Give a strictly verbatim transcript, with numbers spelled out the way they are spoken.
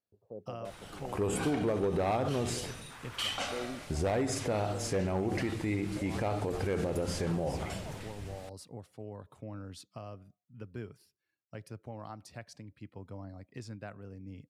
Kroz tu blagodarnost zaista se naučiti i kako treba da se mora. Or four corners of the booth, like to the point where I'm texting people going like, isn't that really neat?